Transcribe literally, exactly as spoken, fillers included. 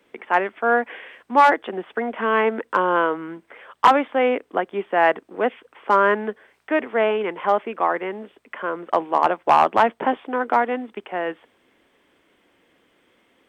excited for March and the springtime. Um, obviously, like you said, with fun, good rain, and healthy gardens comes a lot of wildlife pests in our gardens because